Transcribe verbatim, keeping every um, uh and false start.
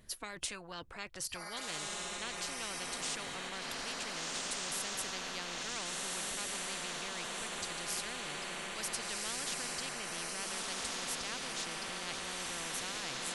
It's far too well-practiced a woman not to know that to show a marked patronage to a sensitive young girl who would probably be very quick to discern it was to demolish her dignity rather than to establish it in that young girl's eyes.